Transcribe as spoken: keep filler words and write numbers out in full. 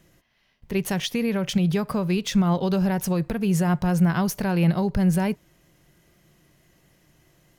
tridsaťštyriročný Djokovič mal odohrať svoj prvý zápas na Australian Open zajtra.